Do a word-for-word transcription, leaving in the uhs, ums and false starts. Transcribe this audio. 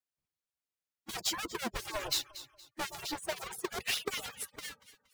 Почему ты это делаешь? Ты же сама совершенство.